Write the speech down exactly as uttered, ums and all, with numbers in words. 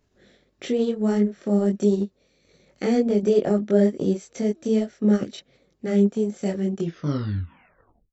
three one four D and the date of birth is thirtieth March nineteen seventy-four.